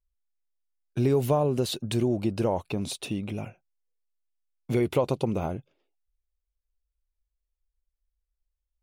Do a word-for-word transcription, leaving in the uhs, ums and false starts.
Leovaldes drog i drakens tyglar. Vi har ju pratat om det här.